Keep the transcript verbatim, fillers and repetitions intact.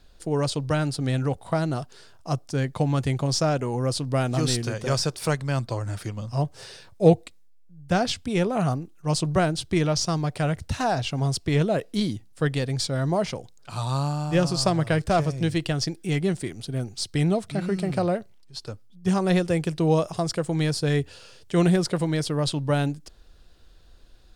få Russell Brand som är en rockstjärna att eh, komma till en konsert då, och Russell Brand han är ju lite... jag har sett fragment av den här filmen. Ja. Och där spelar han, Russell Brand spelar samma karaktär som han spelar i Forgetting Sarah Marshall. Ah, det är alltså samma karaktär okay. fast nu fick han sin egen film, så det är en spin-off kanske mm, vi kan kalla det. Just det. Det handlar helt enkelt då, han ska få med sig, Jonah Hill ska få med sig Russell Brand